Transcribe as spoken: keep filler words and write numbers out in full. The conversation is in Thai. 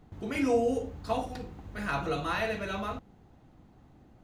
กูไม่รู้เขาคงไปหาผลไม้อะไรไปแล้วมั้ง